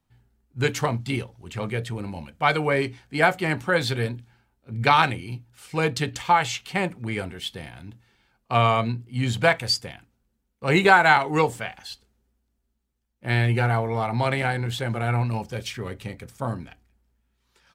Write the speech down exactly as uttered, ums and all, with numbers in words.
the Trump deal, which I'll get to in a moment. By the way, the Afghan president, Ghani, fled to Tashkent, we understand, um, Uzbekistan. Well, he got out real fast. And he got out with a lot of money, I understand, but I don't know if that's true. I can't confirm that.